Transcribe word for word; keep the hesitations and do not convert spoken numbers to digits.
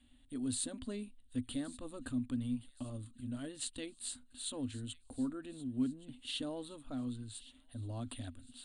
It was simply the camp of a company of United States soldiers quartered in wooden shells of houses and log cabins.